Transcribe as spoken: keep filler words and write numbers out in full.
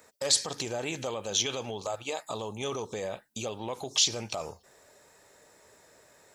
És partidari de l'adhesió de Moldàvia a la Unió Europea i al Bloc Occidental.